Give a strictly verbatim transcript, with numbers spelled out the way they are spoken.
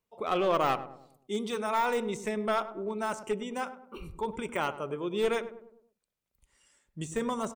Allora, in generale mi sembra una schedina complicata, devo dire. Mi sembra una